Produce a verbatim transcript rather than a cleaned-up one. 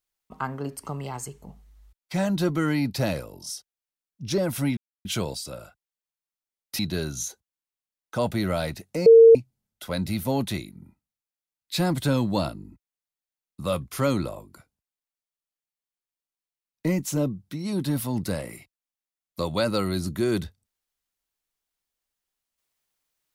anglickom jazyku. Canterbury Tales, Geoffrey Chaucer. Teeters. Copyright A twenty fourteen. Chapter one. The Prologue. It's a beautiful day. The weather is good.